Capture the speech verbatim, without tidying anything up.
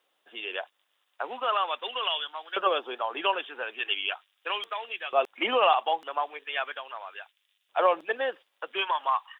ရှိတယ်ဗျအခုကာလမှာသုံးဒေါ်လာမြန်မာငွေနဲ့တော့ပဲဆိုရင်တော့လေးဒေါ်လာရှစ်ဆယ်ဖြစ်နေပြီဗျကျွန်တော်တို့တောင်းနေတာကလေးဒေါ်လာအပေါင်းမြန်မာငွေနှစ်ရာပဲတောင်းတာပါဗျအဲ့တော့နှစ်နှစ်အတွင်းမှာမှ